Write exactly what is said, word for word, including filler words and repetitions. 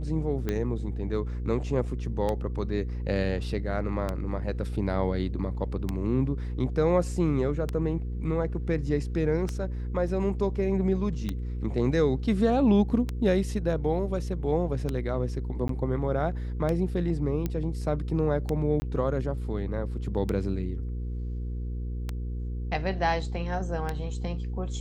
desenvolvemos, entendeu? Não tinha futebol para poder é, chegar numa, numa reta final aí de uma Copa do Mundo. Então, assim, eu já também, não é que eu perdi a esperança, mas eu não tô querendo me iludir, entendeu? O que vier é lucro, e aí se der bom, vai ser bom, vai ser legal, vai ser, vamos comemorar, mas infelizmente a gente sabe que não é como outrora já foi, né? O futebol brasileiro. É verdade, tem razão, a gente tem que curtir